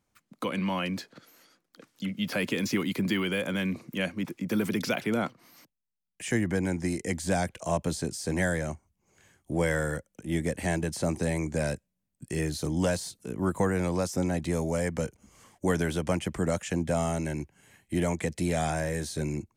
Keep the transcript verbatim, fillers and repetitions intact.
got in mind, you, you take it and see what you can do with it. And then, yeah, he, he delivered exactly that. Sure, you've been in the exact opposite scenario where you get handed something that is a less recorded in a less than ideal way, but where there's a bunch of production done and you don't get D Is and